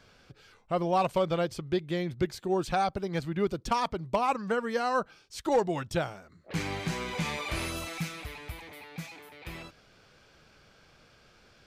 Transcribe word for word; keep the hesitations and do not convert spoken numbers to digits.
Having a lot of fun tonight. Some big games, big scores happening as we do at the top and bottom of every hour. Scoreboard time.